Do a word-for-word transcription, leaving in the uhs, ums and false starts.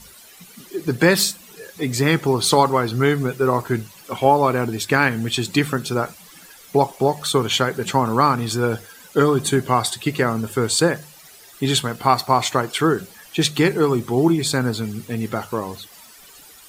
the best example of sideways movement that I could highlight out of this game, which is different to that block-block sort of shape they're trying to run, is the early two pass to Kiko in the first set. He just went pass, pass straight through. Just get early ball to your centres and, and your back rows.